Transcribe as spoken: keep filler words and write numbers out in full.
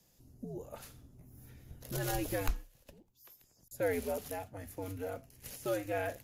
Ooh. Then I got, oops, sorry about that, my phone dropped. So I got